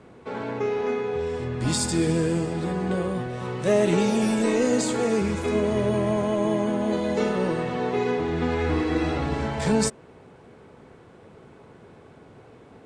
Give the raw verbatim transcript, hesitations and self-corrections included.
Be still and know that He is faithful.